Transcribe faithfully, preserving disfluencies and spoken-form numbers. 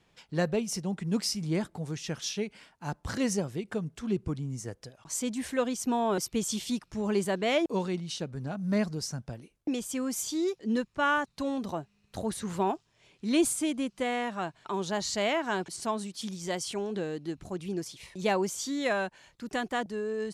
L'abeille, c'est donc une auxiliaire qu'on veut chercher à préserver comme tous les pollinisateurs. C'est du fleurissement spécifique pour les abeilles. Aurélie Chabenat, maire de Saint-Palais. Mais c'est aussi ne pas tondre trop souvent, laisser des terres en jachère sans utilisation de, de produits nocifs. Il y a aussi euh, tout un tas de